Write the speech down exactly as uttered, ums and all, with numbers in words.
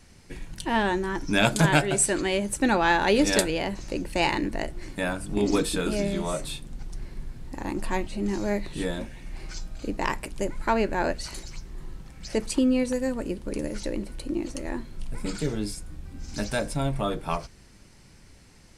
Uh, not no? not recently. It's been a while. I used yeah. to be a big fan, but yeah. Well, what shows years. did you watch? Uh, on Cartoon Network. Yeah. Be back. Probably about fifteen years ago. What you what were you guys doing fifteen years ago? I think there was at that time probably Power.